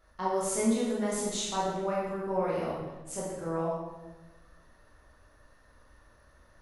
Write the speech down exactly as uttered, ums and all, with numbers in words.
"I will send you the message by the boy Gregorio," said the girl.